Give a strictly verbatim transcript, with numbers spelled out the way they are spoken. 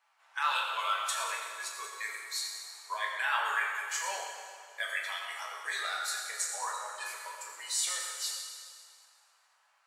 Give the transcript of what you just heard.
Alan, what I'm telling you is good news. Right now we're in control. Every time you have a relapse, it gets more and more difficult to resurface.